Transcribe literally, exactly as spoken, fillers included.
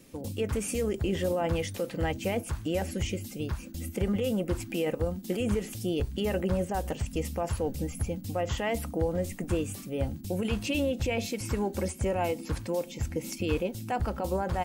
Это силы и желание что-то начать и осуществить, стремление быть первым, лидерские и организаторские способности, большая склонность к действиям. Увлечения чаще всего простираются в творческой сфере, так как обладание